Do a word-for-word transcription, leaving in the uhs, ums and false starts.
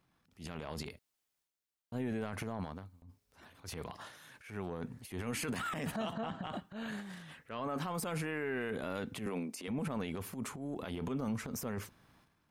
比较了解。那乐队大家知道吗？那了解吧，是我学生时代的。然后呢，他们算是呃这种节目上的一个付出啊、呃，也不能算算是